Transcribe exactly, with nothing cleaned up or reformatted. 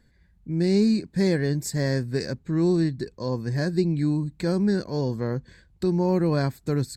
My parents have approved of having you come over tomorrow after school.